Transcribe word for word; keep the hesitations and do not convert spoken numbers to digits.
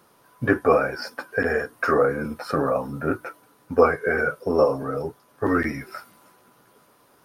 Devised a trident surrounded by a laurel wreath.